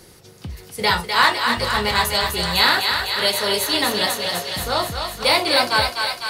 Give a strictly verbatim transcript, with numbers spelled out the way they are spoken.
Sedangkan untuk kamera selfie-nya beresolusi enam belas megapiksel dan dilengkapi